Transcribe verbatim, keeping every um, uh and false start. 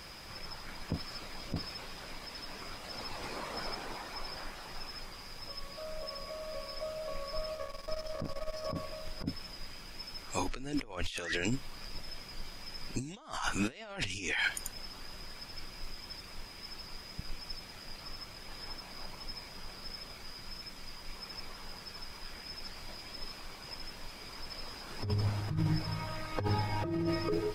Open the door, children. Ma, they aren't here.